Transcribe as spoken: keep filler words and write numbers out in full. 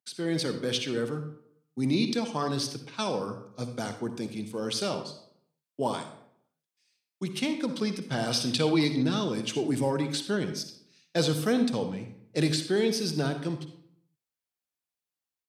experience our best year ever, we need to harness the power of backward thinking for ourselves. Why? We can't complete the past until we acknowledge what we've already experienced. As a friend told me, an experience is not complete